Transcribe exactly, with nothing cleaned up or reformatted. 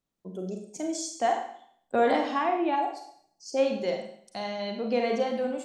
Gittim işte. Böyle her yer şeydi, eee, bu Geleceğe Dönüş